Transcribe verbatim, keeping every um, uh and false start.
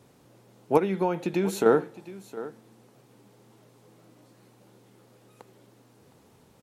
What are you going to do, sir?